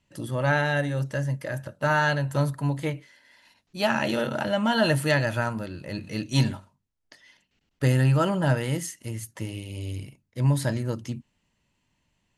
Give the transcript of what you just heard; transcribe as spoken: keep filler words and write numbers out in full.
tus horarios, te hacen quedar hasta tarde, entonces como que ya, yo a la mala le fui agarrando el, el, el hilo. Pero igual una vez, este, hemos salido tipo